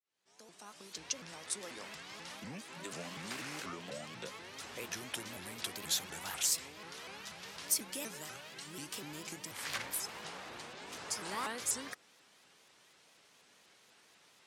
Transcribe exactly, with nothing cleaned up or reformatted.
都发挥着重要作用。Nous devons nourrir le monde. È giunto il momento di risollevarsi. Together we can make a difference. To